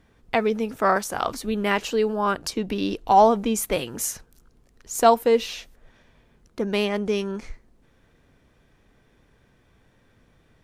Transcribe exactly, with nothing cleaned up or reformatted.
everything for ourselves. We naturally want to be all of these things. Selfish, demanding,